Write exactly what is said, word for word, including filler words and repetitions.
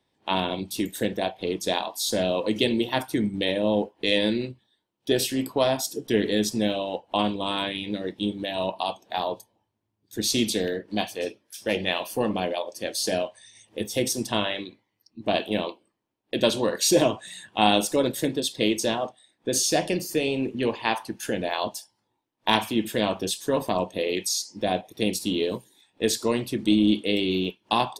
um, to print that page out. So again, we have to mail in this request. There is no online or email opt-out procedure method right now for MyRelative. So it takes some time, but you know, it does work. So uh, let's go ahead and print this page out. The second thing you'll have to print out after you print out this profile page that pertains to you is going to be a opt